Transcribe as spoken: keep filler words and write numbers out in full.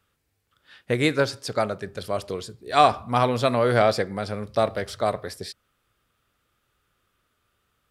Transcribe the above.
Hei, kiitos, että sä kannatit tässä vastuullisesti. Jaa, mä haluan sanoa yhden asian, kun mä en sanonut tarpeeksi skarpisti.